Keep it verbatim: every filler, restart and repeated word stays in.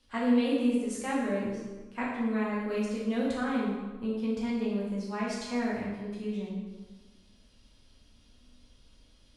Having made these discoveries, Captain Wragge wasted no time in contending with his wife's terror and confusion.